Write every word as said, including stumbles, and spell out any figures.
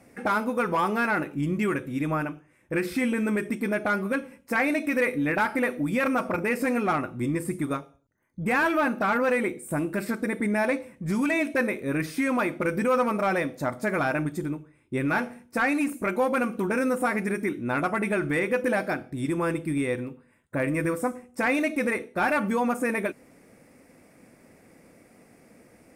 ടാങ്കുകൾ വാങ്ങാനാണ് ഇന്ത്യയുടെ തീരുമാനം. റഷ്യയിൽ നിന്നും എത്തിക്കുന്ന ടാങ്കുകൾ ചൈനയ്ക്കെതിരെ ലഡാക്കിലെ ഉയർന്ന പ്രദേശങ്ങളിലാണ് വിന്യസിക്കുക. ഗാൽവാൻ താഴ്വരയിലെ സംഘർഷത്തിന് പിന്നാലെ ജൂലൈയിൽ തന്നെ റഷ്യയുമായി പ്രതിരോധ മന്ത്രാലയം ചർച്ചകൾ ആരംഭിച്ചിരുന്നു. എന്നാൽ ചൈനീസ് പ്രകോപനം തുടരുന്ന സാഹചര്യത്തിൽ നടപടികൾ വേഗത്തിലാക്കാൻ തീരുമാനിക്കുകയായിരുന്നു. കഴിഞ്ഞ ദിവസം ചൈനയ്ക്കെതിരെ കര വ്യോമസേനകൾ